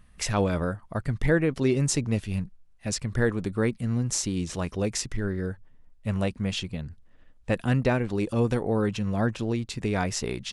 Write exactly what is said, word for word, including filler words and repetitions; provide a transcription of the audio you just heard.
however, are comparatively insignificant as compared with the great inland seas like Lake Superior and Lake Michigan, that undoubtedly owe their origin largely to the Ice Age.